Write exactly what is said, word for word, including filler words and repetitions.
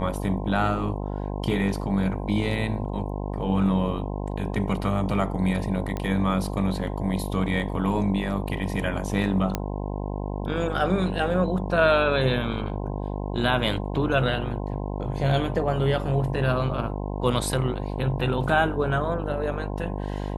más templado, quieres comer bien o, o no te importa tanto la comida, sino que quieres más conocer como historia de Colombia o quieres ir a la selva. Mm, A mí, a mí me gusta eh, la aventura realmente. Generalmente cuando viajo me gusta ir a, a conocer gente local, buena onda, obviamente.